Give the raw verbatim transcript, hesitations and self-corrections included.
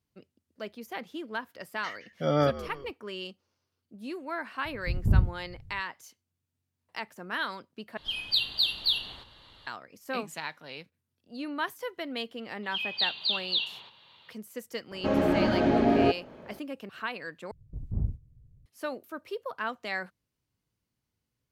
like you said, he left a salary. Uh, so technically, you were hiring someone at X amount because salary. So exactly. You must have been making enough at that point consistently to say, like, okay, I think I can hire Jordan. So for people out there